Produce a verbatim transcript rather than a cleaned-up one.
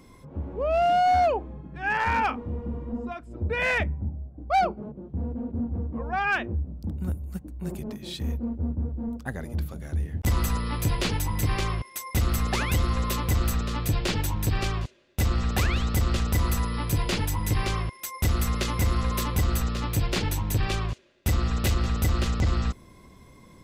Woo! Yeah! Suck some dick! Woo! All right! Look, look, look at this shit. I gotta get the fuck out of here.